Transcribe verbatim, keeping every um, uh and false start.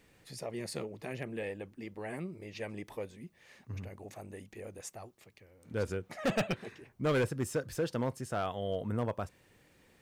Ça revient à ça. Autant j'aime le, le, les brands, mais j'aime les produits. Mm-hmm. Je suis un gros fan de I P A, de Stout. Fait que... That's it. Okay. Non, mais là, puis ça, puis ça, justement, tu sais, ça, on, maintenant, on va passer.